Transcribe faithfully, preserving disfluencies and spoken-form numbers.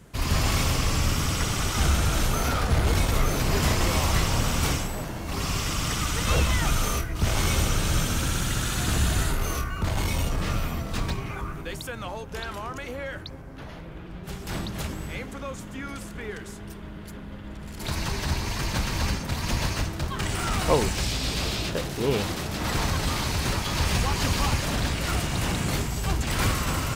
Did they send the whole damn army here? Aim for those fuse spears. Oh shit, me.